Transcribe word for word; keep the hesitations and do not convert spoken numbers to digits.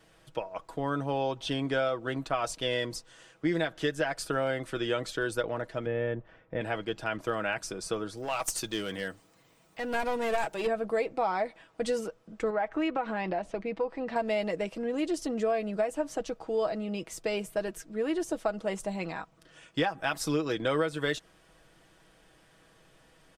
ball, cornhole, Jenga, ring toss games. We even have kids axe throwing for the youngsters that want to come in and have a good time throwing axes. So there's lots to do in here. And not only that, but you have a great bar, which is directly behind us, so people can come in. They can really just enjoy, and you guys have such a cool and unique space that it's really just a fun place to hang out. Yeah, absolutely. No reservation.